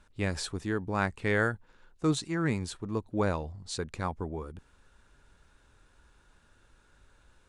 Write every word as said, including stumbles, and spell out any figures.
"Yes, with your black hair, those earrings would look well," said Cowperwood.